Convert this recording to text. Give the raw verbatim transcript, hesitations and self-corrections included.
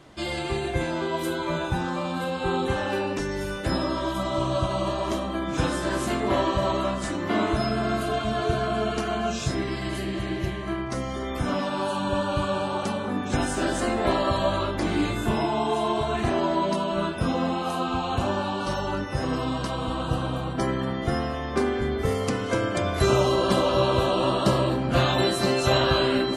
Now is the time